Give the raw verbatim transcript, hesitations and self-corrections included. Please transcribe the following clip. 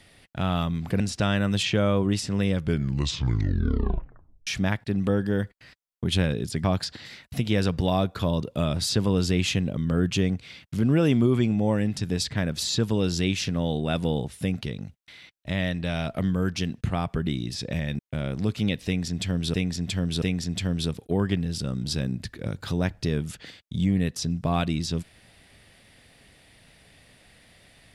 Um, Gunstein on the show recently. I've been listening. Schmachtenberger, which is a Cox. I think he has a blog called uh, Civilization Emerging. I've been really moving more into this kind of civilizational level thinking and uh, emergent properties, and uh, looking at things in terms of things in terms of things in terms of organisms and uh, collective units and bodies of